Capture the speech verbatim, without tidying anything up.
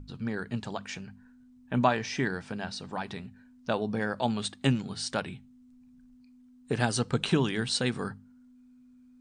of mere intellection, and by a sheer finesse of writing that will bear almost endless study. It has a peculiar savor.